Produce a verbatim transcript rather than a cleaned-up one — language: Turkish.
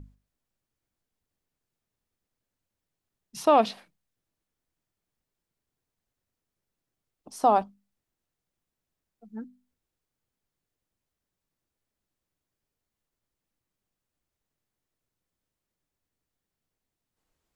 Sor. Sor. Hı hı.